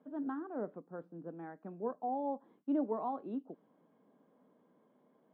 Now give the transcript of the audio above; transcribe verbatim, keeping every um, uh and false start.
It doesn't matter if a person's American. We're all, you know, we're all equal.